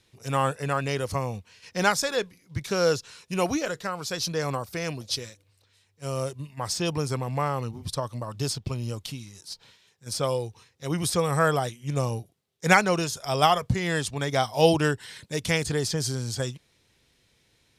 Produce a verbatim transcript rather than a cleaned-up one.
in our in our native home. And I say that because, you know, we had a conversation there on our family chat, uh, my siblings and my mom, and we was talking about disciplining your kids. And so, and we was telling her, like, you know, and I noticed a lot of parents, when they got older, they came to their senses and say,